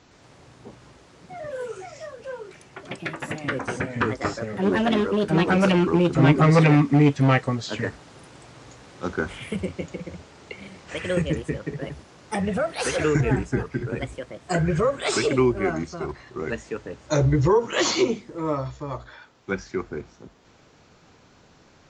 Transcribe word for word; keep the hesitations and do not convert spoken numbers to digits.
I'm, I'm gonna mute Mike. I'm gonna mute Mike. I'm gonna mute Mike on the stream. Okay. Okay. They can all hear me still. Right. I'm never. They can all hear me still. Right. Bless your face. I'm never. They can all hear me still. Right. Bless your face. I'm never. Oh fuck. Bless your face.